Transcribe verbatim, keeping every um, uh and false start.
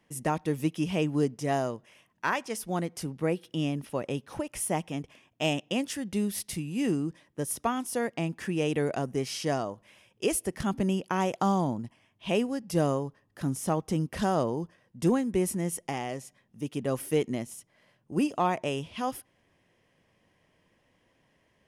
It's Doctor Vicki Haywood-Doe. I just wanted to break in for a quick second and introduce to you the sponsor and creator of this show. It's the company I own, Haywood-Doe Consulting Co., doing business as Vicki Doe Fitness. We are a health